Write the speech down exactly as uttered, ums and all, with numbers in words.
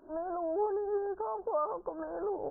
ไม่รู้นี่ครอบครัวเขาก็ไม่รู้